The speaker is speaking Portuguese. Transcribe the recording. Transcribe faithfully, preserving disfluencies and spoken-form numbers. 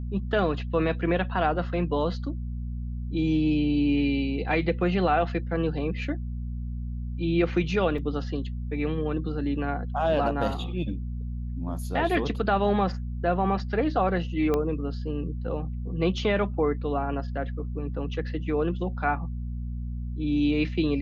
Então, tipo, a minha primeira parada foi em Boston. E aí depois de lá eu fui pra New Hampshire. E eu fui de ônibus, assim, tipo, peguei um ônibus ali na. Tipo, ah, lá era na... pertinho? Uma cidade era, tipo, dava umas, dava umas três horas de ônibus, assim, então, tipo, nem tinha aeroporto lá na cidade que eu fui, então tinha que ser de ônibus ou carro. E, enfim,